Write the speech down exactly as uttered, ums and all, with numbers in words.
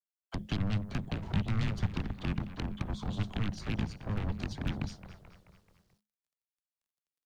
Actualmente confluyen en su territorio tanto los usos comerciales como habitacionales.